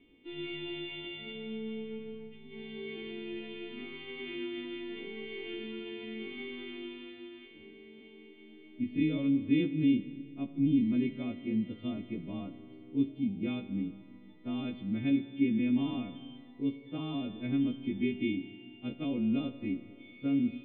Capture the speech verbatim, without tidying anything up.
इसे औरंगजेब ने अपनी मलिका के इंतकाल के बाद उसकी याद में ताजमहल के मेमार उस्ताद अहमद के बेटे अताउल्लाह से सन